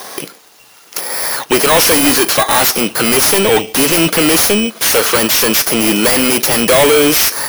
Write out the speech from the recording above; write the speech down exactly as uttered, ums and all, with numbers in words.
We can also use it for asking permission or giving permission. So for instance, can you lend me ten dollars?